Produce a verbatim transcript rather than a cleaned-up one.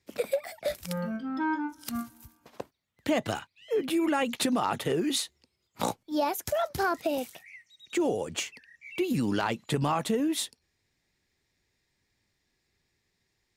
Peppa, do you like tomatoes? Yes, Grandpa Pig. George, do you like tomatoes?